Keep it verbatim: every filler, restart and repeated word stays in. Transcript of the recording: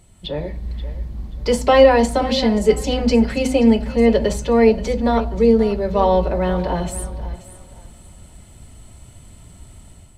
Despite our assumptions, it seemed increasingly clear that the story did not really revolve around us.